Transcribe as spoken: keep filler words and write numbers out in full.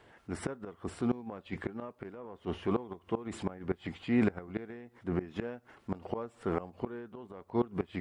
Li ser derxistin û maçîkirina pêlava sosyolog Doktor İsmaîl Beşikçî li Hewlêrê dibêje min xwest gamxurê doza Kurd